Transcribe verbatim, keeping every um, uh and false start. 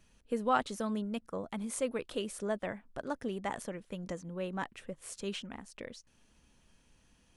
His watch is only nickel and his cigarette case leather, but luckily that sort of thing doesn't weigh much with station masters.